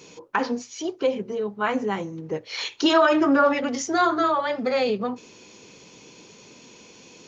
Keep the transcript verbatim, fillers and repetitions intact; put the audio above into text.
a gente se perdeu mais ainda. Que eu ainda, o meu amigo disse, não, não, lembrei, vamos...